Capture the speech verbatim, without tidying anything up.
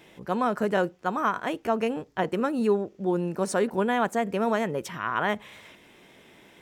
咁啊佢就諗下，誒、哎、究竟誒點樣要換個水管咧，或者係點樣揾人嚟查咧？